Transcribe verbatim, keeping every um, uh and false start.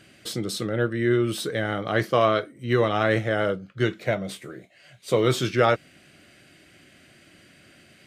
Listened to some interviews, and I thought you and I had good chemistry. So this is Josh.